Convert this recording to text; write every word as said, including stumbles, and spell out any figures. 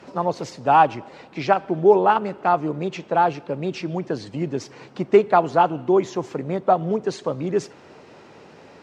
na nossa cidade, que já tomou lamentavelmente, tragicamente muitas vidas, que tem causado dor e sofrimento a muitas famílias.